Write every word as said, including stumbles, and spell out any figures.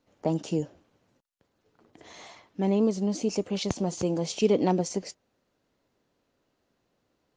Thank you. My name is Nosihle Precious Masinga, student number six.